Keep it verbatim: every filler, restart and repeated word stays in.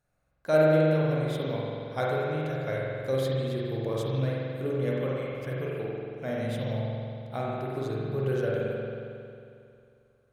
कारगिल दावहानि समाव हादोरनि थाखाय गावसोरनि जिउखौ बाउसोमनाय रौनियाफोरनि नुथायफोरखौ नायनाय समाव आं दुखुजों बोदोर जादोंमोन।